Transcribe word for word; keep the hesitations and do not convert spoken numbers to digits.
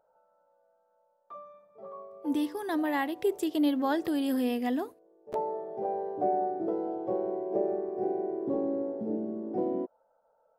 দেখুন আমার আরেকটি চিকেনের বল তৈরি হয়ে গেল।